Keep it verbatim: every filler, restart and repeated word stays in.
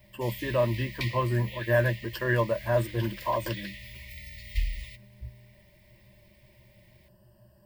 will feed on decomposing organic material that has been deposited.